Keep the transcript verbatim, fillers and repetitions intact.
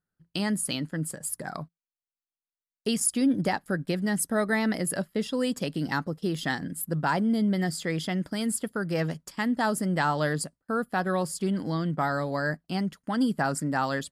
and San Francisco. A student debt forgiveness program is officially taking applications. The Biden administration plans to forgive ten thousand dollars per federal student loan borrower and twenty thousand dollars